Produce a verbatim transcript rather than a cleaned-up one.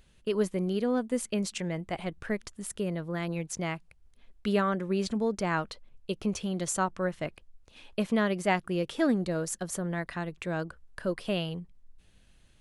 It was the needle of this instrument that had pricked the skin of Lanyard's neck. Beyond reasonable doubt, it contained a soporific, if not exactly a killing dose of some narcotic drug, cocaine.